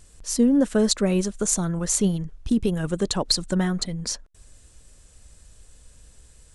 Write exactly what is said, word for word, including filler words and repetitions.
Soon the first rays of the sun were seen, peeping over the tops of the mountains.